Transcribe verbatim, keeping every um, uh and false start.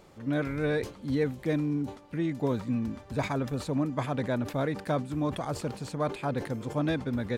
ግነር የቭገን ፕሪጎዚን ዝሓለፈ ሰሞን በሓደጋ ነፋሪት ካብ ዝሞቱ ዓሰርተ ሰባት ሓደ ከም ዝኾነ በመገ